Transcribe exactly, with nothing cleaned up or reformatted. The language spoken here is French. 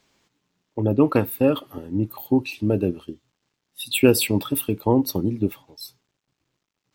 On a donc affaire à un micro-climat d'abri, situation très fréquente en Île-de-France.